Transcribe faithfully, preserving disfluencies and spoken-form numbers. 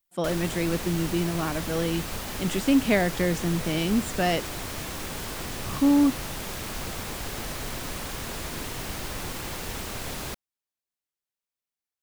full imagery with the movie and a lot of really interesting characters and things, but who